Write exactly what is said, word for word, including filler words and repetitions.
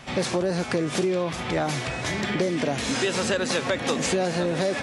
Es por eso que el frío ya entra. Empieza a hacer ese efecto. Empieza a hacer efecto.